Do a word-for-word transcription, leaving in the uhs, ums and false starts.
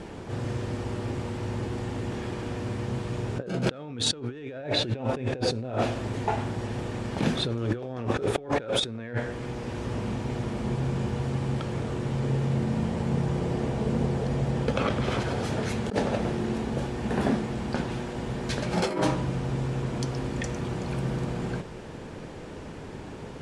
That dome is so big, I actually don't think that's enough. So I'm going to go on and put four cups in there.